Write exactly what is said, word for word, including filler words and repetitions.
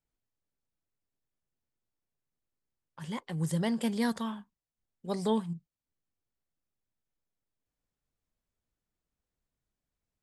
لا، وزمان كان ليها طعم والله.